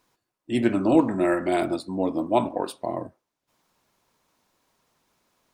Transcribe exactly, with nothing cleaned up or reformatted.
Even an ordinary man has more than one horsepower.